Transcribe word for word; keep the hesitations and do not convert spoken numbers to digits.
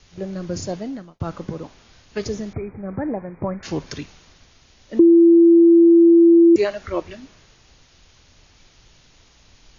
Problem number seven நம்ம பார்க்க போறோம், which is in page number eleven point four three. In problem